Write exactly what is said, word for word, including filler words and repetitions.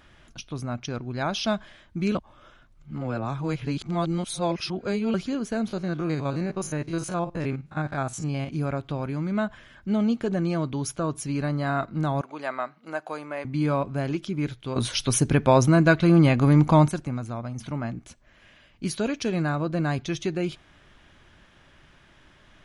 što znači orguljaša, bilo mu Elahu je hrihmodnu solšu jula hiljadu sedamsto druge. godine posvetio se operi, a kasnije i oratorijumima, no nikada nije odustao od sviranja na orguljama, na kojima je bio veliki virtuoz, što se prepoznaje dakle i u njegovim koncertima za ovaj instrument. Istoričari navode najčešće da ih